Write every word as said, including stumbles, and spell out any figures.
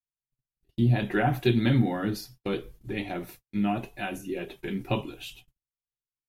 He had drafted memoirs, but they have not as yet been published.